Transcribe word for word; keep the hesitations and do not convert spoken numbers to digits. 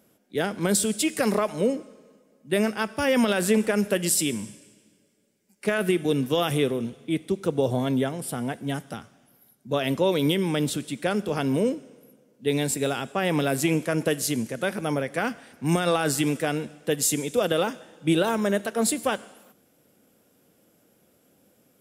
ya, mensucikan Rabbmu dengan apa yang melazimkan tajsim. Kadzibun zahirun, itu kebohongan yang sangat nyata. Bahwa engkau ingin mensucikan Tuhanmu dengan segala apa yang melazimkan tajsim. Kata kata mereka, melazimkan tajsim itu adalah bila menetapkan sifat.